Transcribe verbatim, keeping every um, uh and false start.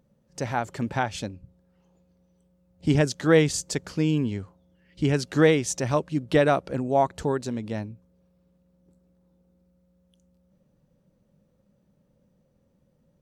to have compassion. He has grace to clean you. He has grace to help you get up and walk towards Him again.